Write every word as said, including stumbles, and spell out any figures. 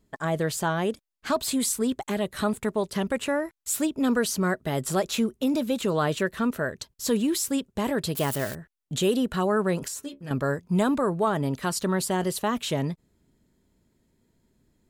either side helps you sleep at a comfortable temperature. Sleep Number Smart Beds let you individualize your comfort so you sleep better together. J D Power ranks Sleep Number number one in customer satisfaction